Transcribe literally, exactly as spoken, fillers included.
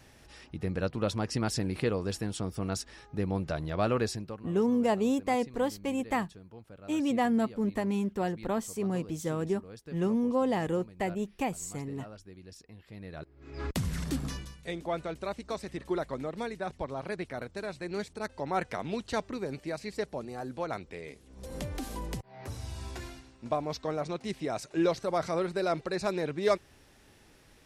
y temperaturas máximas en ligero descenso en zonas de montaña. Valores en torno lunga vita e prosperità. E vi danno appuntamento al prossimo episodio lungo la rotta di Kessel. En cuanto al tráfico, se circula con normalidad por la red de carreteras de nuestra comarca. Mucha prudencia si se pone al volante. Vamos con las noticias. Los trabajadores de la empresa Nervión